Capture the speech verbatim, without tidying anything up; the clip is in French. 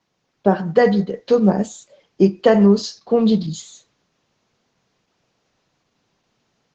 par David Thomas et Thanos Kombilis.